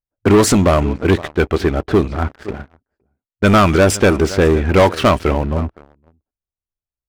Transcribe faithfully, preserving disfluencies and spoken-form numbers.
Rosenbaum ryckte på sina tunga axlar. Den andra ställde sig rakt framför honom.